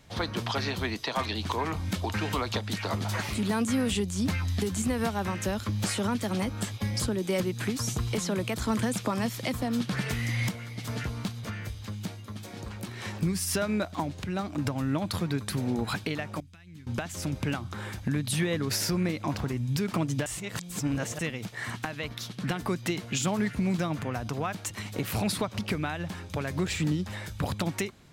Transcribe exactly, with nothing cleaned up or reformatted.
En fait, de préserver les terres agricoles autour de la capitale. Du lundi au jeudi, de dix-neuf heures à vingt heures, sur Internet, sur le D A B plus, et sur le quatre-vingt-treize virgule neuf F M. Nous sommes en plein dans l'entre-deux-tours et la campagne bat son plein. Le duel au sommet entre les deux candidats sont serrés, avec d'un côté Jean-Luc Moudin pour la droite et François Piquemal pour la gauche unie pour tenter